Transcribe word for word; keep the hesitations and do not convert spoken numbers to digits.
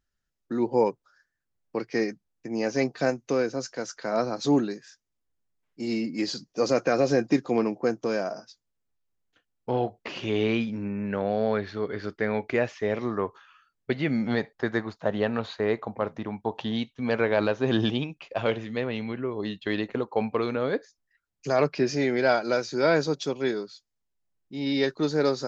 Blue Hawk, porque tenía ese encanto de esas cascadas azules. Y, y eso, o sea, te vas a sentir como en un cuento de hadas. Ok, no, eso, eso tengo que hacerlo. Oye, me- te, te gustaría, no sé, compartir un poquito? ¿Me regalas el link? A ver si me animo y, lo, y yo diré que lo compro de una vez. Claro que sí, mira, la ciudad es Ocho Ríos y el crucero